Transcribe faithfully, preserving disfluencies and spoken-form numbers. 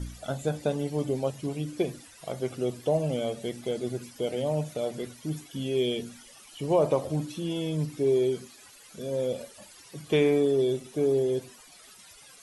un certain niveau de maturité, avec le temps et avec euh, des expériences, avec tout ce qui est, tu vois, ta routine, tes, euh, tes, tes,